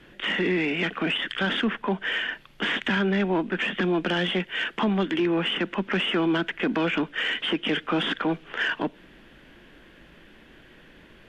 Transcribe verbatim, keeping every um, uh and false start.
Czy jakąś klasówką stanęłoby przy tym obrazie, pomodliło się, poprosiło Matkę Bożą Siekierkowską o